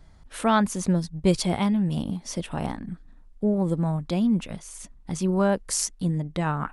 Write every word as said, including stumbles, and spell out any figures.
France's most bitter enemy, citoyenne, all the more dangerous, as he works in the dark.